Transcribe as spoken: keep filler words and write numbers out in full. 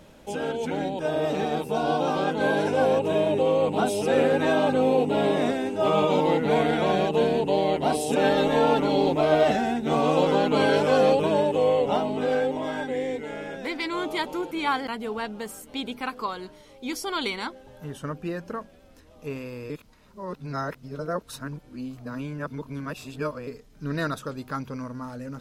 Benvenuti a tutti al Radio Web Speedy Caracol. Io sono Lena. Io sono Pietro e non è una squadra di canto normale, è una